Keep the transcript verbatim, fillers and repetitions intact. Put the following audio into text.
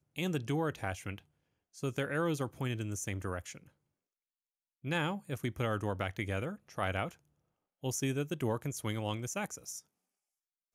and the door attachment so that their arrows are pointed in the same direction. Now, if we put our door back together, try it out, we'll see that the door can swing along this axis.